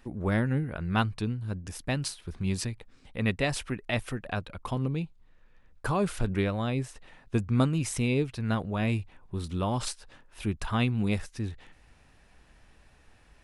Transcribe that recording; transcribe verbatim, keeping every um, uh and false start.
Werner and Manton had dispensed with music in a desperate effort at economy. Kauf had realised that money saved in that way was lost through time wasted